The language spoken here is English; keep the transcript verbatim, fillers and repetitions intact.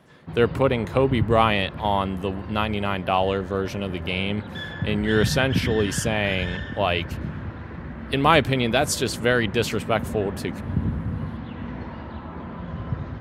they're putting Kobe Bryant on the ninety-nine dollar version of the game, and you're essentially saying, like, in my opinion, that's just very disrespectful to